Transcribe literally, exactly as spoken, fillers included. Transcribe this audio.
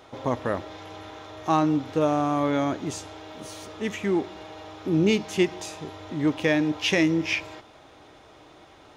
purple. And uh, if you need it, you can change